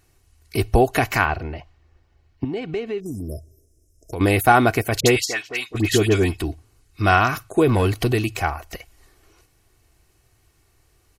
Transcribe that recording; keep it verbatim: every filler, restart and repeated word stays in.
e poca carne, né beve vino, come è fama che facesse al tempo di sua gioventù, ma acque molto delicate.